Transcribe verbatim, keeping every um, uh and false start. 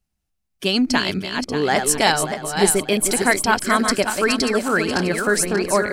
Game time. Let's go. Visit Instacart dot com to get free delivery on your first three orders.